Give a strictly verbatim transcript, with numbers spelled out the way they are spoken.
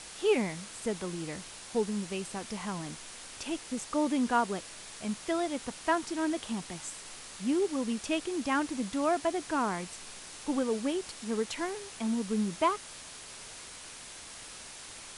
"Here," said the leader, holding the vase out to Helen. "Take this golden goblet and fill it at the fountain on the campus. You will be taken down to the door by the guards, who will await your return and will bring you back